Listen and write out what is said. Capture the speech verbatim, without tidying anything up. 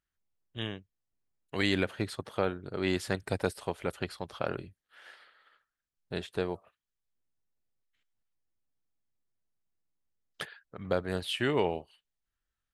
Hmm. Oui, l'Afrique centrale, oui, c'est une catastrophe, l'Afrique centrale, oui. Et je t'avoue. Bah, bien sûr.